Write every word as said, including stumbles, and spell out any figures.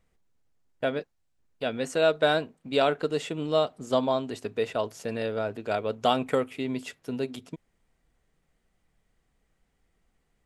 Ya, me- ya mesela ben bir arkadaşımla zamanda işte beş altı sene evveldi galiba Dunkirk filmi çıktığında gitmiş.